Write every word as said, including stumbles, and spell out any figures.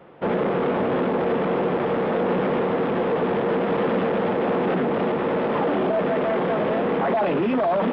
I got a Hilo.